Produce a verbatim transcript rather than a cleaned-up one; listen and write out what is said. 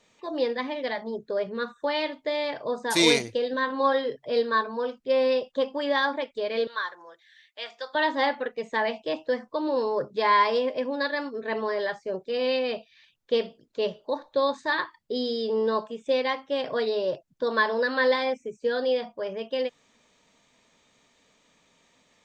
recomiendas el granito? ¿Es más fuerte? O sea, ¿o es Sí, que el mármol, el mármol, qué, qué cuidados requiere el mármol? Esto para saber, porque sabes que esto es como, ya es, es una rem- remodelación que, que, que es costosa y no quisiera que, oye, tomar una mala decisión y después de que